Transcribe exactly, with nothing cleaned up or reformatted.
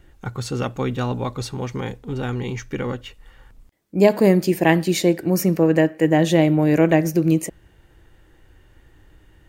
ako sa zapojiť alebo ako sa môžeme vzájomne inšpirovať. Ďakujem ti, František. Musím povedať teda, že aj môj rodák z Dubnice